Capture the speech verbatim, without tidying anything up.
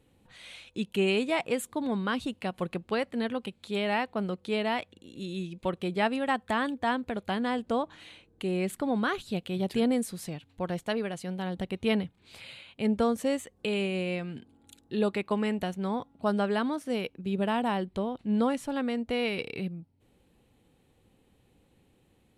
Y que ella es como mágica porque puede tener lo que quiera, cuando quiera, y porque ya vibra tan, tan, pero tan alto que es como magia que ella sí. tiene en su ser por esta vibración tan alta que tiene. Entonces, eh, lo que comentas, ¿no? Cuando hablamos de vibrar alto, no es solamente... Eh,